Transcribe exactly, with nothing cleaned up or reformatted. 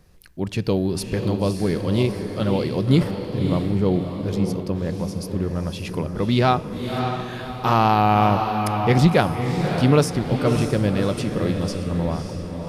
určitou zpětnou vazbu i o nich, nebo i od nich, kteří vám můžou říct o tom, jak vlastně studium na naší škole probíhá. A jak říkám, tímhle s tím okamžikem je nejlepší projít na seznamováku.